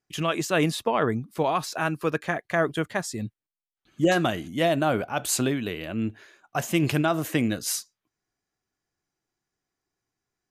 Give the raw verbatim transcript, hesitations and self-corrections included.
and like you say, inspiring for us and for the ca- character of Cassian. Yeah, mate. Yeah, no, absolutely. And I think another thing that's